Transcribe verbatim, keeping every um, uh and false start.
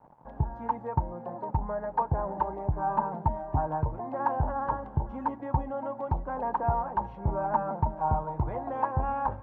Chilipe